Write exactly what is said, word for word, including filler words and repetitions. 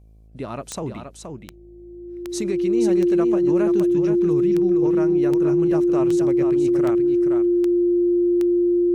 di Arab Saudi. Arab Saudi. Sehingga kini hanya terdapat dua ratus tujuh puluh ribu orang yang telah mendaftar sebagai pengikrar.